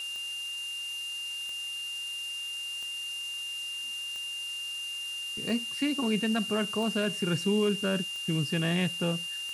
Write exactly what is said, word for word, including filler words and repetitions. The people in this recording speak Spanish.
Es- sí, como que intentan probar cosas, a ver si resulta, a ver si funciona esto.